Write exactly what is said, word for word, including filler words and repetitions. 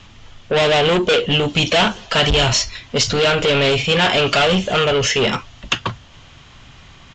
Guadalupe Lupita Carías, estudiante de medicina en Cádiz, Andalucía.